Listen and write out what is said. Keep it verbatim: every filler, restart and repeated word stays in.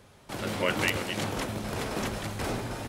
That's quite big on you.